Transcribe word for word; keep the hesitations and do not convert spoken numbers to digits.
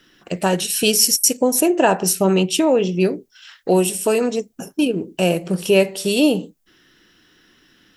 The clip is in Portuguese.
É, tá difícil se concentrar, principalmente hoje, viu? Hoje foi um desafio. É, porque aqui.